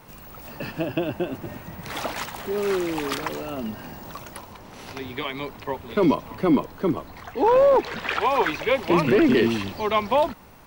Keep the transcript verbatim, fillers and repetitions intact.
Whoa, well done. So you got him up properly. Come up, come up, come up. Whoa! Whoa, he's good. He's biggish. Hold on, Bob.